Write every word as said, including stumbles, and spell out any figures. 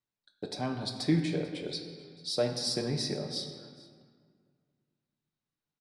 The town has two churches, Saint Synesios